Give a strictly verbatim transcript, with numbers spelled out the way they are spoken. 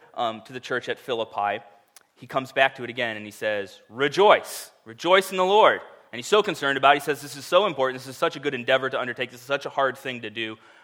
um, to the church at Philippi, he comes back to it again and he says, rejoice, rejoice in the Lord. And he's so concerned about it. He says, this is so important. This is such a good endeavor to undertake. This is such a hard thing to do.